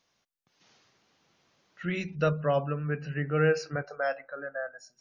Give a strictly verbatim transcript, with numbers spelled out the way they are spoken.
Treat the problem with rigorous mathematical analysis.